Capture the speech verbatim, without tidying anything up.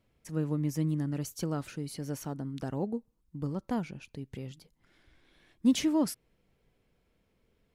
своего мезонина на расстилавшуюся за садом дорогу была та же, что и прежде. «Ничего,